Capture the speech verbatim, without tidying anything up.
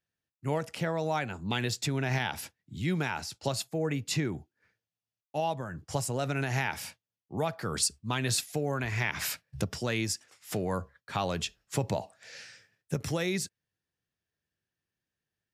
North Carolina, minus two and a half. UMass, plus forty-two. Auburn, plus eleven and a half. Rutgers, minus four and a half. The plays for college football. The plays